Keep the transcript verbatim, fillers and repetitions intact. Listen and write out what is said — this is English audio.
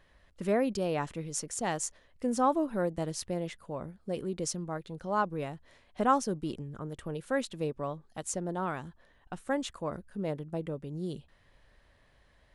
The very day after his success, Gonzalvo heard that a Spanish corps, lately disembarked in Calabria, had also beaten, on the twenty-first of April, at Seminara, a French corps commanded by d'Aubigny.